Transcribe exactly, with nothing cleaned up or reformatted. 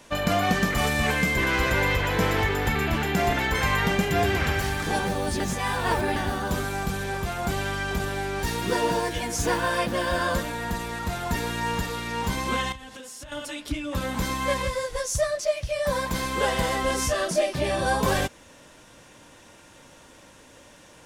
Close yourself now. Look inside now. Let the sound take you away. Let the sound take you away. Let the sound take you away.